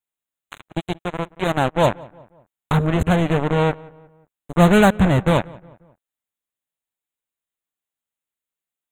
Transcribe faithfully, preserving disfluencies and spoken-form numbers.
뛰어나고 아무리 사회적으로 두각을 나타내도